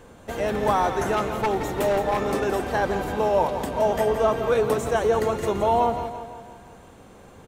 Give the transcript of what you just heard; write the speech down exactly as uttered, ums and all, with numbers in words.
N Y, the young folks roll on the little cabin floor. Oh, hold up, wait, what's that? Yo, want some more?